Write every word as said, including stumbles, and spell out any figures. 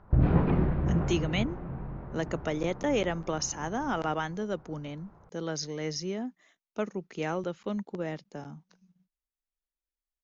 Antigament, la capelleta era emplaçada a la banda de ponent de l'església parroquial de Fontcoberta.